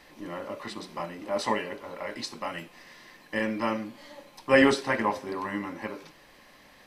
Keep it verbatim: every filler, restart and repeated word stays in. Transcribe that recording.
you know, a Christmas bunny, uh, sorry, a, a Easter bunny, and um, they used to take it off to their room and have it